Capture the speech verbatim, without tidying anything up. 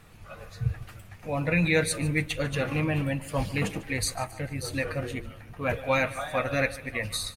Wandering years in which a journeyman went from place to place after his lethargy to acquire further experience.